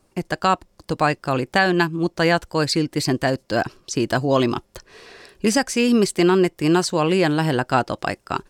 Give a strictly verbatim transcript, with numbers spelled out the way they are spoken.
että kaappapaikka oli täynnä, mutta jatkoi silti sen täyttöä siitä huolimatta. Lisäksi ihmisten annettiin asua liian lähellä kaatopaikkaa.